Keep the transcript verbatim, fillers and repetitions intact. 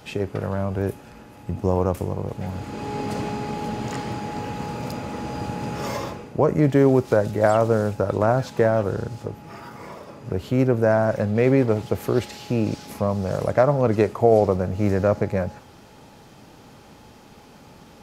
shape it around it, you blow it up a little bit more. What you do with that gather, that last gather, the, the heat of that, and maybe the, the first heat from there. Like, I don't let it get cold and then heat it up again.